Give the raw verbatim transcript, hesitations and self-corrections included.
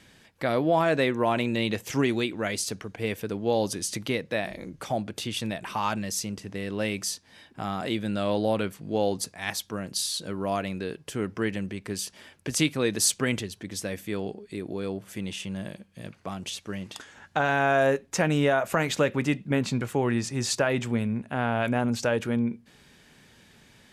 go, why are they riding? They need a three-week race to prepare for the Worlds. It's to get that competition, that hardness into their legs, uh, even though a lot of Worlds aspirants are riding the Tour of Britain, because particularly the sprinters, because they feel it will finish in a, a bunch sprint. Uh, Tony, uh, Frank Schleck, we did mention before his, his stage win, uh, mountain stage win.